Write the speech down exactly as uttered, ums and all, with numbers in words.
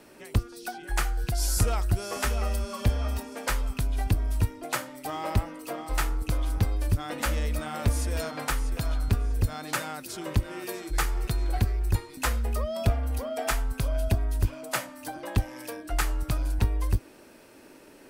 Sucker. ninety-eight ninety-seven, ninety-nine two.